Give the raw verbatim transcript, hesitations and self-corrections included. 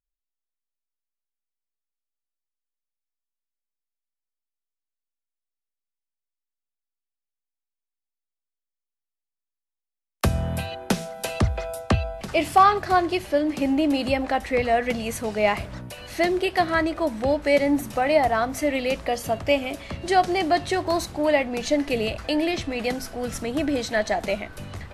इरफान खान की film Hindi medium का trailer release हो गया है। फिल्म की कहानी को वो पेरेंट्स बड़े आराम से रिलेट कर सकते हैं जो अपने बच्चों को स्कूल एडमिशन के लिए इंग्लिश मीडियम स्कूल्स में ही भेजना चाहते हैं।